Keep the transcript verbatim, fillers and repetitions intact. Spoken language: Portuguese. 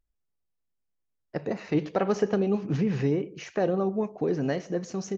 É perfeito para você também não viver esperando alguma coisa, né? Isso deve ser um